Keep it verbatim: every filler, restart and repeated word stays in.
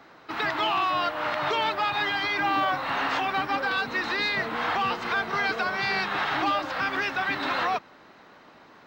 گل! گل برای ایران! خداداد عزیزی باز هم روی زمین! باز هم روی زمین توپ رو